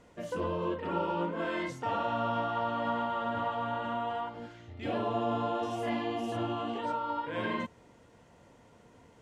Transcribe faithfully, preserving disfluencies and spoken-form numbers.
Su trono está, Dios en su trono.